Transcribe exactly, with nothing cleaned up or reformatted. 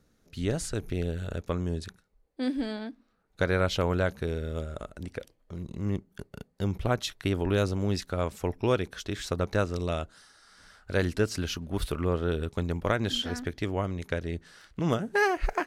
piesă pe Apple Music, uh-huh. care era așa o leacă, adică îmi place că evoluează muzica folclorică, știi, și se adaptează la realitățile și gusturilor contemporane și da. respectiv oamenii care nu mă,